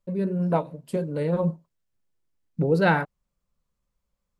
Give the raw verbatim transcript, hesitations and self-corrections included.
Viên đọc chuyện đấy không? Bố già.